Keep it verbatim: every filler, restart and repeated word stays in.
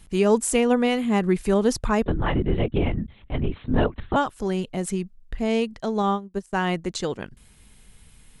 The old sailorman had refilled his pipe and lighted it again, and he smoked thoughtfully as he pegged along beside the children.